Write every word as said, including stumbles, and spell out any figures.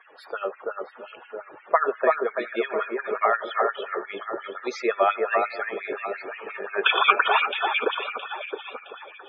of, of, of part of the thing that we deal with in our church, we, we see a lot of things.